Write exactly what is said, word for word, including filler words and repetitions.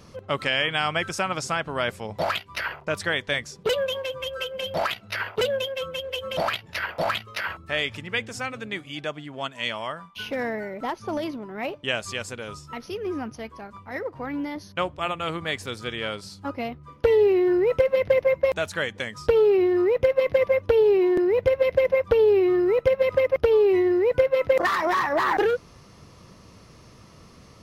Okay, now make the sound of a sniper rifle. That's great, thanks. Ding, ding, ding, ding, ding, ding. Ding, ding, ding, ding, ding, ding. Hey, can you make the sound of the new E W one A R? Sure. That's the laser one, right? Yes, yes it is. I've seen these on TikTok. Are you recording this? Nope, I don't know who makes those videos. Okay. That's great, thanks.